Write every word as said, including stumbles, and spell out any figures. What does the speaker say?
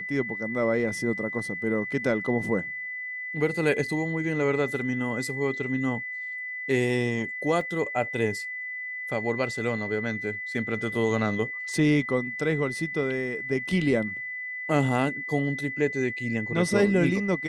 porque andaba ahí haciendo otra cosa, pero ¿qué tal? ¿Cómo fue? Bertale, estuvo muy bien, la verdad, terminó, ese juego terminó eh, cuatro a tres. Favor Barcelona, obviamente, siempre ante todo ganando. Sí, con tres golcitos de, de Kylian. Ajá, con un triplete de Kylian, No correcto. sabes lo Nico, lindo que